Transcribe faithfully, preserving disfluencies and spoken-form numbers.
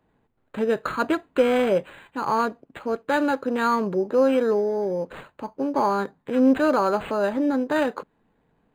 되게 가볍게 아, 저 때문에 그냥 목요일로 바꾼 거인 줄 알았어요 했는데